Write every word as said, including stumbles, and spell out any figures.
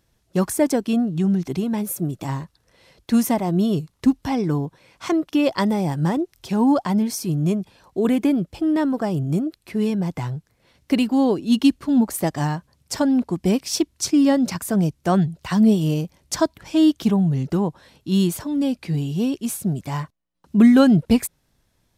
역사적인 유물들이 많습니다. 두 사람이 두 팔로 함께 안아야만 겨우 안을 수 있는 오래된 팽나무가 있는 교회 마당, 그리고 이기풍 목사가 천구백십칠 년 작성했던 당회의 첫 회의 기록물도 이 성내 교회에 있습니다. 물론 백